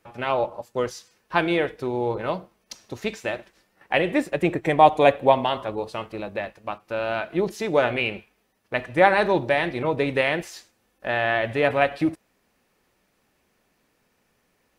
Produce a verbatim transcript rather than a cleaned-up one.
now, of course, I'm here to, you know, to fix that. And it is, I think it came out like one month ago, something like that. But uh, you'll see what I mean. Like, they are an idol band, you know, they dance, uh, they have like cute